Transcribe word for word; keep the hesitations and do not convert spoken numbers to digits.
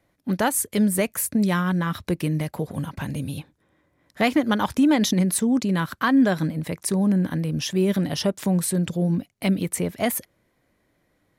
Und das im sechsten Jahr nach Beginn der Corona-Pandemie. Rechnet man auch die Menschen hinzu, die nach anderen Infektionen an dem schweren Erschöpfungssyndrom M E C F S